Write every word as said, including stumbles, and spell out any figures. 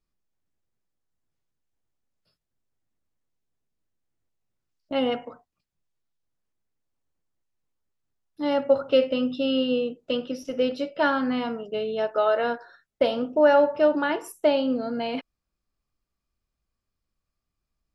É, por- é porque tem que, tem que se dedicar, né, amiga? E agora, tempo é o que eu mais tenho, né?